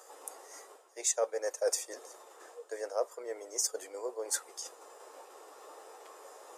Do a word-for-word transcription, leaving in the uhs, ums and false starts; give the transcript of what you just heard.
Richard Bennett Hatfield deviendra Premier ministre du Nouveau-Brunswick.